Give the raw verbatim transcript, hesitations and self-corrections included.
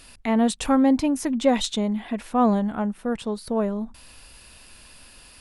Anna's tormenting suggestion had fallen on fertile soil.